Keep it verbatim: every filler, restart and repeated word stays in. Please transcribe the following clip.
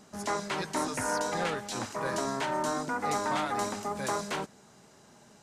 It's a spiritual thing, a body thing.